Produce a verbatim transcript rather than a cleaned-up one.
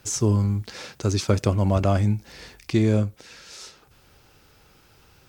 so, dass ich vielleicht auch nochmal dahin gehe.